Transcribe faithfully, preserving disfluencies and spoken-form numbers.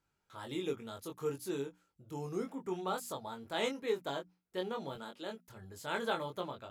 हालीं लग्नाचो खर्च दोनूय कुटुंबां समानतायेन पेलतात तेन्ना मनांतल्यान थंडसाण जाणवता म्हाका.